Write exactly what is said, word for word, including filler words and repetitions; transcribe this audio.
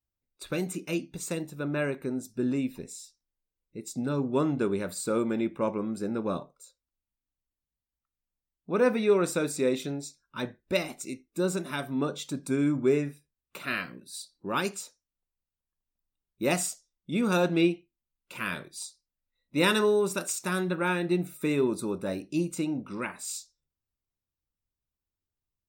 twenty-eight percent of Americans believe this. It's no wonder we have so many problems in the world. Whatever your associations, I bet it doesn't have much to do with cows, right? Yes, you heard me, cows. The animals that stand around in fields all day eating grass.